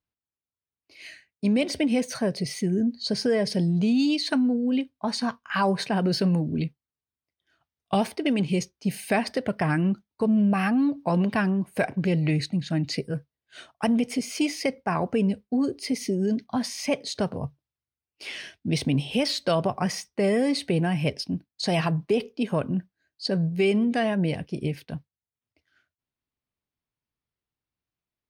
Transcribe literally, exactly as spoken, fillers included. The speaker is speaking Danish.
Imens min hest træder til siden, så sidder jeg så lige som muligt og så afslappet som muligt. Ofte vil min hest de første par gange gå mange omgange, før den bliver løsningsorienteret. Og den vil til sidst sætte bagbenene ud til siden og selv stoppe op. Hvis min hest stopper og stadig spænder i halsen, så jeg har vægt i hånden, så venter jeg med at give efter.